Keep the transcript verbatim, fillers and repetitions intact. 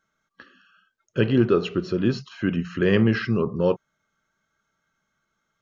Er gilt als Spezialist für die flämischen und nordfriesischen